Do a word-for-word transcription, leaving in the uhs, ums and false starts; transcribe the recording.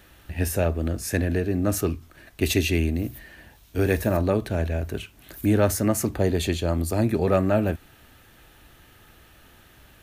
hesabını, senelerin nasıl geçeceğini öğreten Allahu Teala'dır. Mirası nasıl paylaşacağımızı, hangi oranlarla